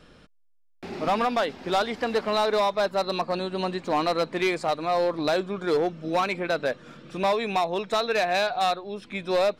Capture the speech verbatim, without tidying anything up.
राम राम भाई, फिलहाल इस टाइम देखने लग रहे हो आप एच आर धमाका न्यूज मंजी चौहान रतरी के साथ में और लाइव जुड़ रहे हो बुआनी खेड़ा है। चुनावी माहौल चल रहा है और उसकी जो है